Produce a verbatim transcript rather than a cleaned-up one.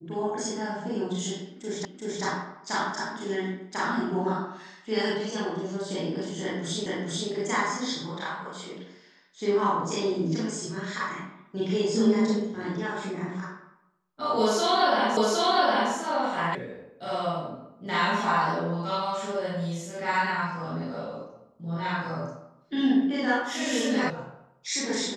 多，而且它的费用就是就是就是涨涨涨就是涨很多嘛，所以他就推荐我就是说选一个就是不是一个不是一个假期的时候这样过去。所以的话，我建议你这么喜欢海，你可以搜一下这个地方，一定要去南法。呃，我搜的蓝我搜的蓝色海是，呃，南法的，我们刚刚说的尼斯、戛纳和那个摩纳哥。嗯，对的，是是是它是的是的。